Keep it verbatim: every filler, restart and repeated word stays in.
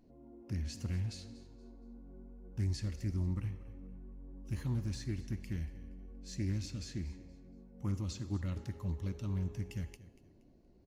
de estrés, de incertidumbre. Déjame decirte que, si es así, puedo asegurarte completamente que aquí